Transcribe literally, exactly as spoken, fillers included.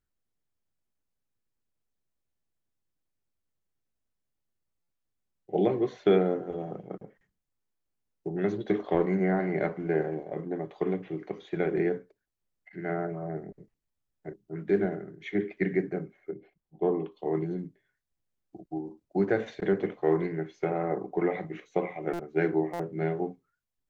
والله بص، آه، بمناسبة القوانين يعني قبل قبل ما أدخل لك في التفصيلة ديت. إحنا عندنا مشاكل كتير جدا في في موضوع القوانين و- وتفسيرات القوانين نفسها، وكل واحد بيفسرها على مزاجه وعلى دماغه.